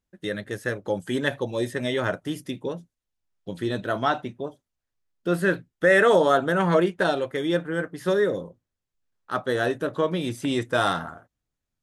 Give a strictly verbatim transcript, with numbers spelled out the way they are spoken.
Tiene que ser con fines, como dicen ellos, artísticos, con fines dramáticos. Entonces, pero al menos ahorita lo que vi el primer episodio, apegadito al cómic y sí está,